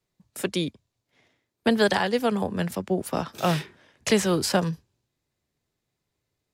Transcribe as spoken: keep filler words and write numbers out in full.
Fordi man ved da aldrig, hvornår man får brug for at klæde sig ud som